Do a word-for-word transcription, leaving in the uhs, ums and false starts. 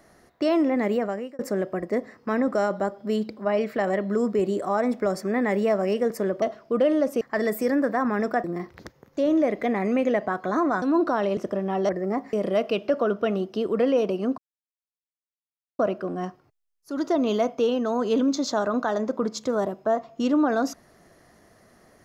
தேனில் நிறைய வகைகள் சொல்லப்படுது. Manuka, buckwheat, wild flower, blueberry, orange பிளாசம்னு நிறைய வகைகள் சொல்லப்ப உடலில் சி அதில் சிறந்ததாக மனுகாதுங்க. தேனில் இருக்க நன்மைகளை பார்க்கலாம். தினமும் காலையில் இருக்கிற நல்லதுங்க. சேர்ற கெட்ட கொழுப்பை நீக்கி உடல் எடையும் குறைக்குங்க. சுடு தண்ணியில் தேனோ எலுமிச்சை சாறும் கலந்து குடிச்சிட்டு வரப்ப இருமலும்